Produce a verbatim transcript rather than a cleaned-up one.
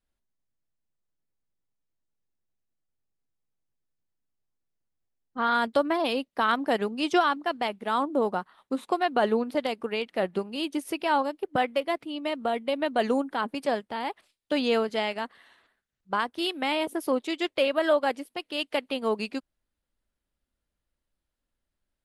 हाँ, तो मैं एक काम करूंगी, जो आपका बैकग्राउंड होगा उसको मैं बलून से डेकोरेट कर दूंगी, जिससे क्या होगा कि बर्थडे का थीम है, बर्थडे में बलून काफी चलता है, तो ये हो जाएगा। बाकी मैं ऐसा सोची जो टेबल होगा जिसपे केक कटिंग होगी,